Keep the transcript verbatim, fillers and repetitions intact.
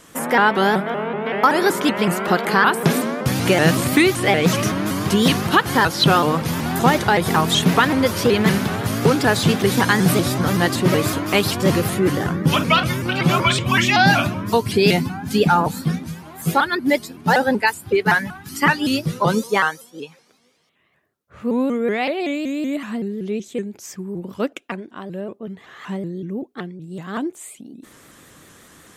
Ausgabe eures Lieblingspodcasts Gefühlsecht, die Podcast-Show. Freut euch auf spannende Themen, unterschiedliche Ansichten und natürlich echte Gefühle. Und was für die dumme Sprüche? Okay, die auch. Von und mit euren Gastgebern Tali und Janzi. Hooray! Hallöchen zurück an alle und hallo an Janzi.